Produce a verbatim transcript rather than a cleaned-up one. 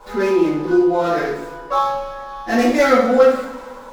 Praying in blue waters. And I hear a voice